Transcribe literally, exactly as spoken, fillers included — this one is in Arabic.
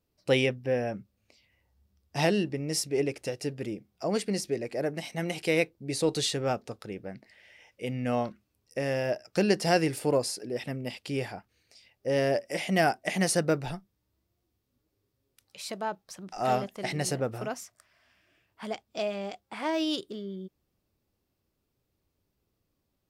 طيب هل بالنسبة لك تعتبري أو مش بالنسبة لك، أنا نحن بنحكي هيك بصوت الشباب تقريبا، إنه آه قلة هذه الفرص اللي إحنا بنحكيها آه إحنا إحنا سببها؟ الشباب سبب قلة آه إحنا سببها الفرص. هلا آه هاي ال...